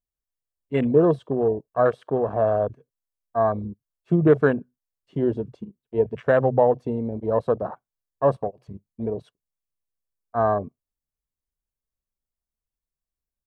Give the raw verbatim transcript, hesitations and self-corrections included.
in middle school, our school had um, two different tiers of teams. We had the travel ball team, and we also had the house ball team in middle school. Um,